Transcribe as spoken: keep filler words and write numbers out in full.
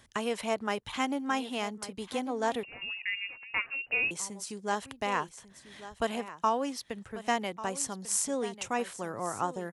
I have had my pen in my hand to begin a letter since you left Bath, but have always been prevented by some silly trifler or other